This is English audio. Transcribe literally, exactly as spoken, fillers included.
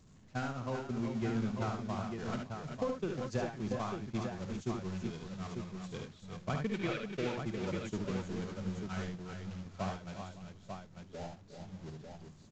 kind of hoping we can get in the top five here. Of course, there's exactly five people that are super interested, and I'm number six. Why couldn't it be like four people that are super interested, and I agree, five, five, five, five, walks.